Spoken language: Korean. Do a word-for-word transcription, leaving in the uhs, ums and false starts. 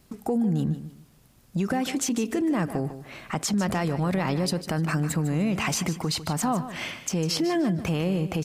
꽁님, 육아휴직이 끝나고 아침마다 영어를 알려줬던 방송을 다시 듣고 싶어서 제 신랑한테